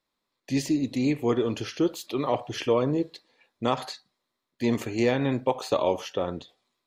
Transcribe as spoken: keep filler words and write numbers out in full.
Diese Idee wurde unterstützt und auch beschleunigt nach dem verheerenden Boxeraufstand.